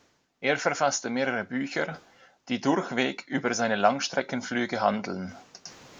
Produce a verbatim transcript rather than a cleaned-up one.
Er verfasste mehrere Bücher, die durchweg über seine Langstreckenflüge handeln.